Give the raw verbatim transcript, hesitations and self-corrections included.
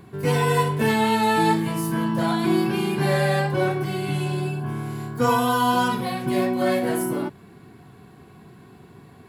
que te disfruta y vive por ti, con el que puedes